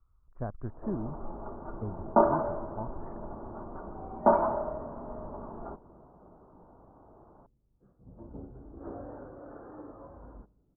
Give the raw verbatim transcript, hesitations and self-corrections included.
Chapter two, A Disputed Auction.